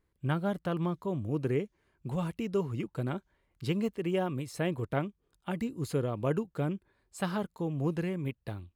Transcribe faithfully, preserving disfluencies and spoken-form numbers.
ᱱᱟᱜᱟᱨ ᱛᱟᱞᱢᱟ ᱠᱚ ᱢᱩᱫᱽᱨᱮ ᱜᱳᱣᱦᱟᱴᱤ ᱫᱚ ᱦᱩᱭᱩᱜ ᱠᱟᱱᱟ ᱡᱮᱜᱮᱫ ᱨᱮᱭᱟᱜ ᱢᱤᱫᱥᱟᱭ ᱜᱚᱴᱟᱝ ᱟᱹᱰᱤ ᱩᱥᱟᱹᱨᱟ ᱵᱟᱹᱰᱚᱜ ᱠᱟᱱ ᱥᱟᱦᱟᱨ ᱠᱚ ᱢᱩᱫᱽᱨᱮ ᱢᱤᱫᱴᱟᱝ ᱾